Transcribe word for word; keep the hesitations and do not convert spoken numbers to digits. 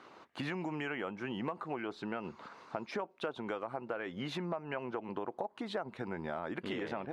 기준금리를 연준이 이만큼 올렸으면 한 취업자 증가가 한 달에 이십만 명 정도로 꺾이지 않겠느냐 이렇게 예. 예상을